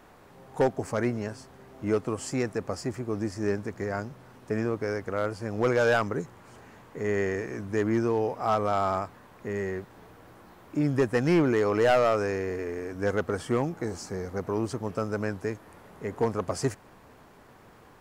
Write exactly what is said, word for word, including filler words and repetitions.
Coco Fariñas y otros siete pacíficos disidentes que han tenido que declararse en huelga de hambre eh, debido a la eh, indetenible oleada de, de represión que se reproduce constantemente eh, contra pacíficos.